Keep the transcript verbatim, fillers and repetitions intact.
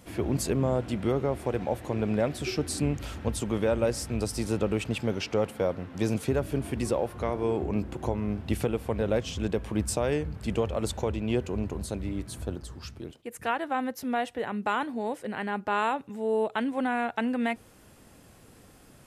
Für uns immer die Bürger vor dem aufkommenden Lärm zu schützen und zu gewährleisten, dass diese dadurch nicht mehr gestört werden. Wir sind federführend für diese Aufgabe und bekommen die Fälle von der Leitstelle der Polizei, die dort alles koordiniert und uns dann die Fälle zuspielt. Jetzt gerade waren wir zum Beispiel am Bahnhof in einer Bar, wo Anwohner angemerkt